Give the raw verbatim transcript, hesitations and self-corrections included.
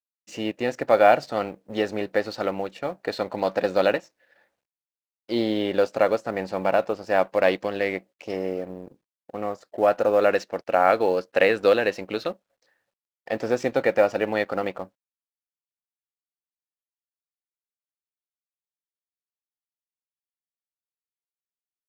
Si tienes que pagar, son diez mil pesos a lo mucho, que son como tres dólares. Y los tragos también son baratos, o sea, por ahí ponle que mm, unos cuatro dólares por trago, o tres dólares incluso. Entonces siento que te va a salir muy económico.